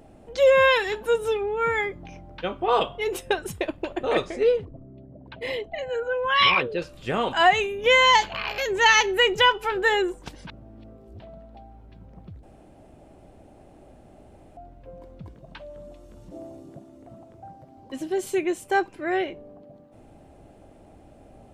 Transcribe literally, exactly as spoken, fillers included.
it doesn't work. Jump up. It doesn't work. Look, see? It doesn't work. Come on, just jump. I can't. I can't jump from this. It's missing a step, right?